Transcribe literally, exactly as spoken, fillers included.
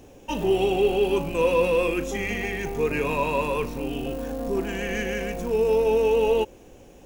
Холодно чи пряжу придет.